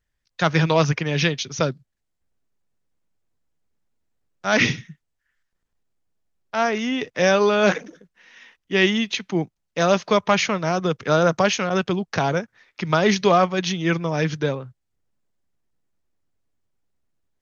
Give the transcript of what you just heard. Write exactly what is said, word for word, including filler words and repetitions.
cavernosa que nem a gente, sabe? Aí, aí ela. E aí, tipo, ela ficou apaixonada. Ela era apaixonada pelo cara que mais doava dinheiro na live dela.